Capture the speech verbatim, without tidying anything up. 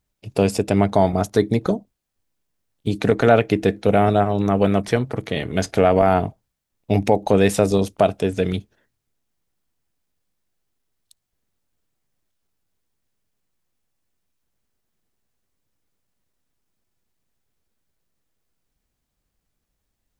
y todo este tema como más técnico. Y creo que la arquitectura era una buena opción porque mezclaba un poco de esas dos partes de mí.